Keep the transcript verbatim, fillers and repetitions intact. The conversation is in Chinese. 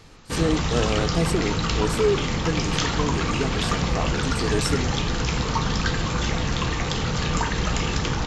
所以呃，但是我我是跟你差不多有一样的想法，我就觉得现